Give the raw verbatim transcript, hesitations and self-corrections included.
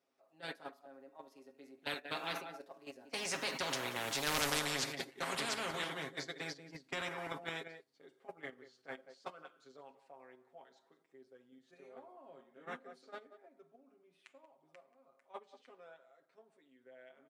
no time to spend with him. Obviously, he's a busy player, but I think he's a top geezer. He's a bit doddery now, do you know what I mean? He's, he's, I don't know what I mean. He's, he's, he's getting on a bit, so it's probably a mistake. Some announcers aren't firing quite as quickly as they used to. They are, you know. You reckon so? Yeah, the boredom is sharp, is that right? I was just trying to uh, comfort you there, and